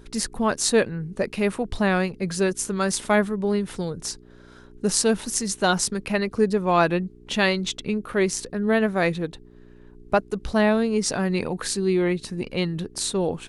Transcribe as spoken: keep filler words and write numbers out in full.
It is quite certain that careful ploughing exerts the most favourable influence. The surface is thus mechanically divided, changed, increased and renovated, but the ploughing is only auxiliary to the end sought.